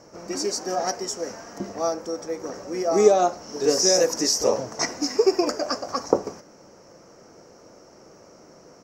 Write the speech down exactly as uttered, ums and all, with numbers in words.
This is the artist way. One, two, three, go. We are, we are the, the safety store.